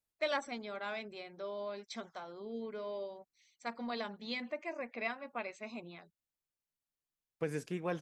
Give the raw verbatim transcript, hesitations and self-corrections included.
de la señora vendiendo el chontaduro, o sea, como el ambiente que recrean me parece genial. Pues es que igual